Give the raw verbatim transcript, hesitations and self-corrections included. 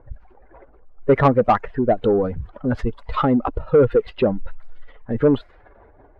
they can't get back through that doorway unless they time a perfect jump. And if you